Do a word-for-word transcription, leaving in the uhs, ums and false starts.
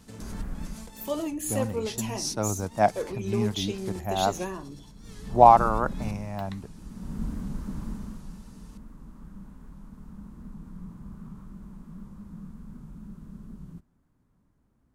Following several attempts so that that community could have water and